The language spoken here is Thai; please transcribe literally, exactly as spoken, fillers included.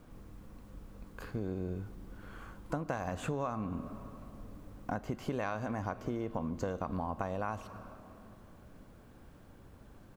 คือตั้งแต่ช่วงอาทิตย์ที่แล้วใช่ไหมครับที่ผมเจอกับหมอไปล่าสุด